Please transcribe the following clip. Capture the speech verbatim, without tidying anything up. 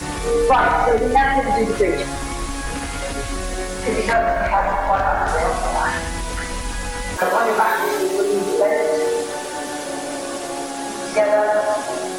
Right, so we're now going to do the bridge. Because you don't have to quite up there on the line. So on your back, you will use the bend together.